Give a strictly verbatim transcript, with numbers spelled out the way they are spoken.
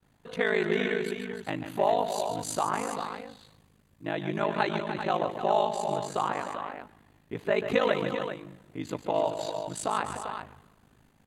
military leaders and false messiahs. Now, you know how you can tell a false messiah. If they kill him, he's a false messiah.